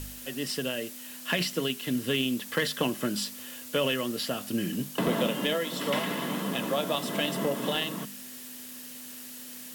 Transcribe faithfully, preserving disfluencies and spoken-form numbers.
This at a hastily convened press conference earlier on this afternoon. We've got a very strong and robust transport plan.